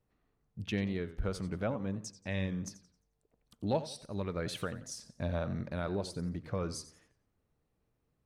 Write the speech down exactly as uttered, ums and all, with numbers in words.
journey of personal development and lost a lot of those friends. Um, and I lost them because